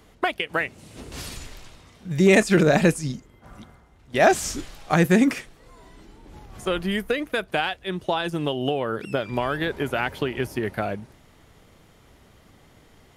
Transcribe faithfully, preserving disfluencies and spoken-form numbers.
Make it rain. The answer to that is yes, I think. So do you think that that implies in the lore that Margit is actually Isekai?